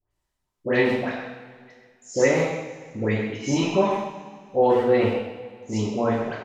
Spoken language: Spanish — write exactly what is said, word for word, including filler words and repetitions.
treinta, C, veinticinco o D, cincuenta.